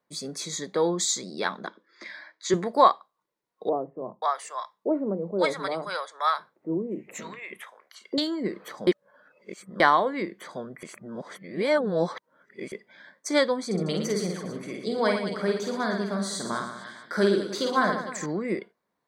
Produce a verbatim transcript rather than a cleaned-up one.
行其实都是一样的，只不过我要说，我要说，为什么你会有为什么你会有什么主语主语从句、宾语从句、表语从句、愿我这些东西名词性从句，因为你可以替换的地方是什么？可以替换主语，